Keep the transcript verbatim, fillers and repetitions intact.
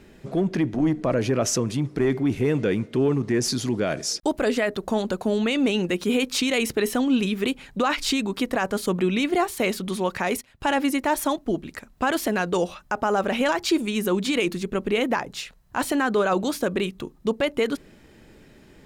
Contribui para a geração de emprego e renda em torno desses lugares. O projeto conta com uma emenda que retira a expressão livre do artigo que trata sobre o livre acesso dos locais para a visitação pública. Para o senador, a palavra relativiza o direito de propriedade. A senadora Augusta Brito, do P T do